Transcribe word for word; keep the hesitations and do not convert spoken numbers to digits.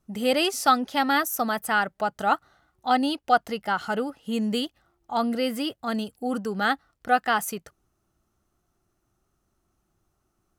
धेरै सङ्ख्यामा समाचारपत्र अनि पत्रिकाहरू हिन्दी, अङ्ग्रेजी अनि उर्दूमा प्रकाशित